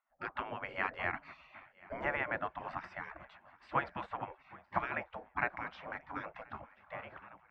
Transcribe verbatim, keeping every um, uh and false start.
atomový jadier. Nevieme do toho zasiahnuť. Svojím spôsobom kvalitu pretlačíme kvantitou.